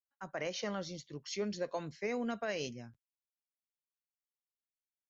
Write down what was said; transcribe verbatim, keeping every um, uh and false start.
apareixen les instruccions de com fer una paella.